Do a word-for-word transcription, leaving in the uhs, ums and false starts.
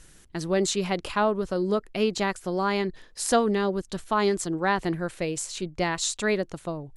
As when she had cowed with a look Ajax the lion, so now with defiance and wrath in her face she dashed straight at the foe.